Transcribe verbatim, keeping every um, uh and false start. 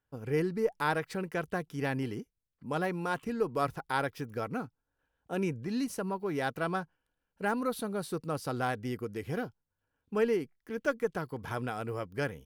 Railway आरक्षणकर्ता किरानीले मलाई माथिल्लो birth आरक्षित गर्न अनि दिल्लीसम्मको यात्रामा राम्रोसँग सुत्न सल्लाह दिएको देखेर मैले कृतज्ञताको भावना अनुभव गरेँ।